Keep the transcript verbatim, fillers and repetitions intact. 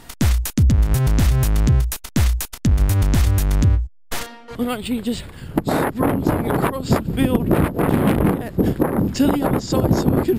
I'm actually just sprinting across the field to get to the other side so I can